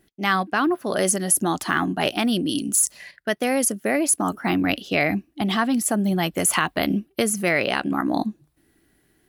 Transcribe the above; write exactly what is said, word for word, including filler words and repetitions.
Now, Bountiful isn't a small town by any means, but there is a very small crime rate here, and having something like this happen is very abnormal.